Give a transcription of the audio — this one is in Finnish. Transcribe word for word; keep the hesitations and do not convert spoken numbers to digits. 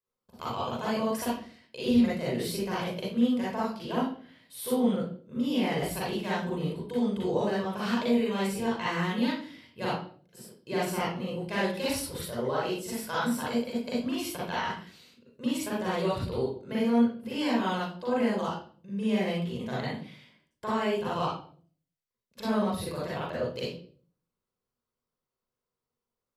tavalla? Tai onko sä ihmetellyt sitä, että et minkä takia sun mielessä ikään kuin, niin kuin tuntuu olevan vähän erilaisia ääniä ja, ja sä niin kuin käyt keskustelua itsesi kanssa, että et, et mistä tämä mistä tää johtuu? Meillä on vieraana todella mielenkiintoinen, taitava traumapsykoterapeutti